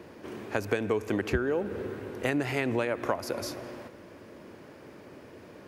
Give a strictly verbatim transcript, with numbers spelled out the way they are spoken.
has been both the material and the hand layout process.